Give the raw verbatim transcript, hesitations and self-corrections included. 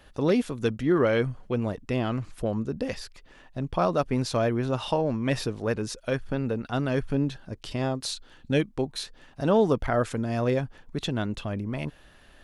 The leaf of the bureau, when let down, formed the desk, and piled up inside was a whole mess of letters, opened and unopened, accounts, notebooks, and all the paraphernalia which an untidy man